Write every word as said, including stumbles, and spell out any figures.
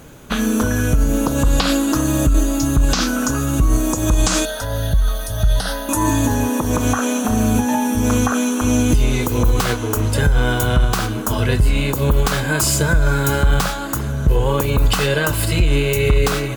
জীবনে بودم آره دیوونه هستم با این که رفتی